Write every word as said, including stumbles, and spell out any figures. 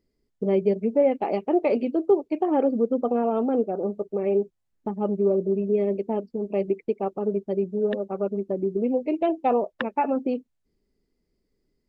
belajar juga ya Kak ya kan kayak gitu tuh kita harus butuh pengalaman kan untuk main saham jual belinya kita harus memprediksi kapan bisa dijual kapan bisa dibeli mungkin kan kalau Kakak masih